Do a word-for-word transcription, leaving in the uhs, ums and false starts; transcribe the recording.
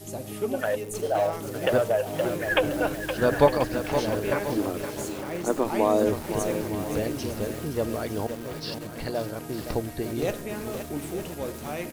Seit fünfundvierzig Jahren. Ich hab Bock auf die Porsche. Einfach mal senden. Sie haben eine eigene Homepage, kellerratten punkt de. Erdwärme und Photovoltaik.